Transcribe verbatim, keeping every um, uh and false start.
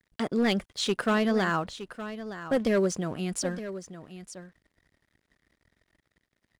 At length she cried aloud, she cried aloud, but there was no answer. But there was no answer.